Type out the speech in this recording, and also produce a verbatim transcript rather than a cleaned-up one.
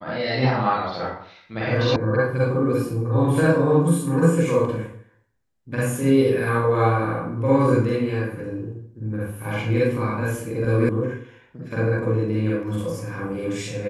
هي ليها معنى بصراحة. ما بحبش. هو الوقت ده كله، بس هو مسا... هو بص ممثل شاطر، بس هو بوظ الدنيا في ال... عشان يطلع بس كده ويدور، فده كل الدنيا بوظ أصلا حواليه والشباب.